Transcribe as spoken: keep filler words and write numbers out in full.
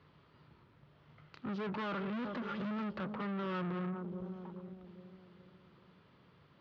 Егор Летов, Лимон такой меломан.